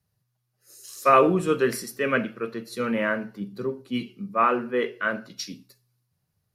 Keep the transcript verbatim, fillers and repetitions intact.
Fa uso del sistema di protezione anti-trucchi Valve Anti-Cheat.